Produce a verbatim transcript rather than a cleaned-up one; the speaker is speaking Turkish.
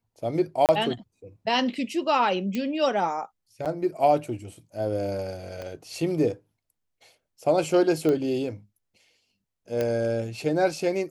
Sen bir A Ben, çocuğusun. ben küçük A'yım. Junior A. Sen bir A çocuğusun. Evet. Şimdi sana şöyle söyleyeyim. Ee, Şener Şen'in